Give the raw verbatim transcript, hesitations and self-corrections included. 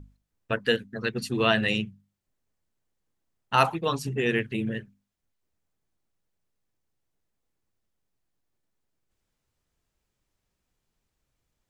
But ऐसा कुछ हुआ नहीं। आपकी कौन सी फेवरेट टीम है?